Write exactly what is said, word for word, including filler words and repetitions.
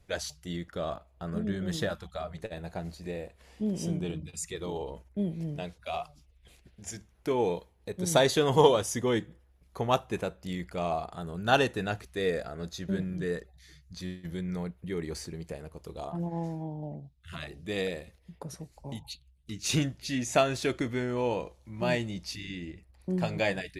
らしっていうか、あの、ルームシェアとかみたいな感じで住んでるんですけど、なんか、ずっと、えっと、最初の方はすごい困ってたっていうか、あの、慣れてなくて、あの、自分で自分の料理をするみたいなことが、はい。で、一一日さん食分を毎日考えないと